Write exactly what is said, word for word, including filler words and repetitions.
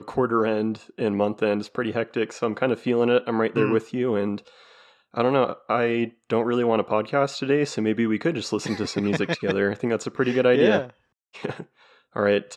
quarter end and month end is pretty hectic. So I'm kind of feeling it. I'm right there mm. with you. And I don't know. I don't really want a podcast today. So maybe we could just listen to some music together. I think that's a pretty good idea. Yeah. All right.